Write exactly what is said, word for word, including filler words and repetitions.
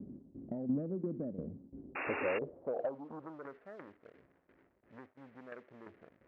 I'll never get better. Okay, so are you even going to try anything? This is genetic condition.